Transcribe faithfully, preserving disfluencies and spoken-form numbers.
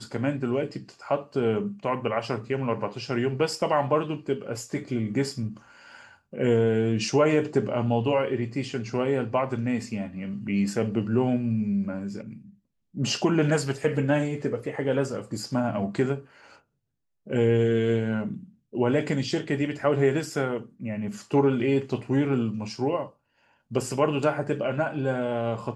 كمان دلوقتي بتتحط بتقعد بالعشر ايام والاربعتاشر يوم، بس طبعا برضو بتبقى ستيك للجسم. آه، شوية بتبقى موضوع اريتيشن شوية لبعض الناس، يعني بيسبب لهم زي- مش كل الناس بتحب انها ايه تبقى في حاجة لازقة في جسمها او كده. آه، ولكن الشركة دي بتحاول، هي لسه يعني في طور الايه تطوير المشروع، بس برضو ده هتبقى نقلة خطيرة